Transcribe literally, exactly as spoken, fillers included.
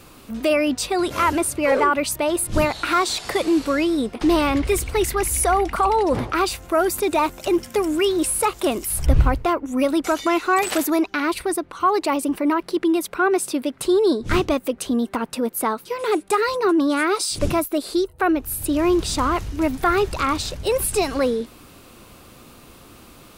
very chilly atmosphere of outer space where Ash couldn't breathe. Man, this place was so cold. Ash froze to death in three seconds. The part that really broke my heart was when Ash was apologizing for not keeping his promise to Victini. I bet Victini thought to itself, "You're not dying on me, Ash," because the heat from its searing shot revived Ash instantly.